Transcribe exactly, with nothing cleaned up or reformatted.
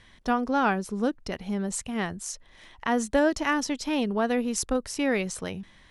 Danglars looked at him askance, as though to ascertain whether he spoke seriously.